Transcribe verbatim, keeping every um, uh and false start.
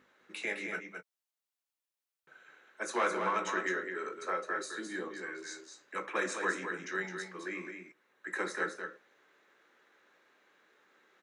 You can't, can't even, even. That's why the mantra here at the Tatra Studios is a place where even dreams believe, because there's there.